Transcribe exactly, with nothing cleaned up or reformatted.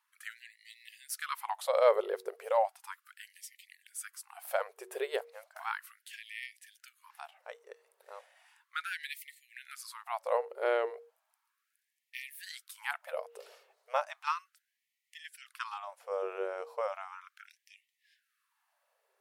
Den skulle i alla fall också ha överlevt en piratattack på engelska kanonen sexhundrafemtiotre på väg från Calais till Dover. Ja. Men det här med definitionen alltså, som vi pratar om, um, är vikingar pirater? Men ibland vill ju folk kalla dem för uh, sjörövare eller pirater.